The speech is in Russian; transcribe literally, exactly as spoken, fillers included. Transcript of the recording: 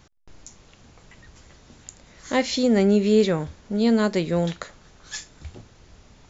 афина не верю мне надо young